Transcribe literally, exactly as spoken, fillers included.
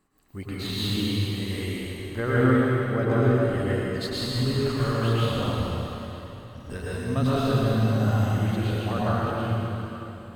We can see a very weathered, steely curved stone that must have been used as a marker